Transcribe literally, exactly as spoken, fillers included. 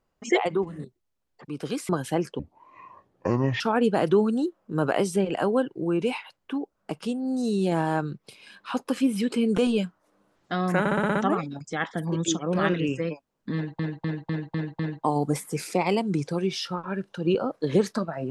بقى دهني، بيتغسل غسلته، انا ش... شعري بقى دهني، ما بقاش زي الاول، وريحته اكني آم، حاطه فيه زيوت هنديه. اه فاهمه. طبعا، ما انت عارفه الهنود شعرهم عامل بيطري. ازاي. مم، مم، مم، مم، مم، مم. اه بس فعلا بيطري الشعر بطريقه غير طبيعيه.